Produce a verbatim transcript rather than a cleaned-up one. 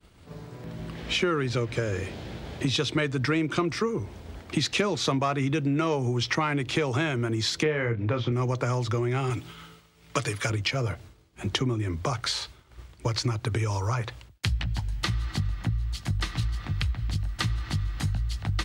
Sure, he's okay. He's just made the dream come true. He's killed somebody he didn't know who was trying to kill him, and he's scared and doesn't know what the hell's going on. But they've got each other, and two million bucks. What's not to be all right?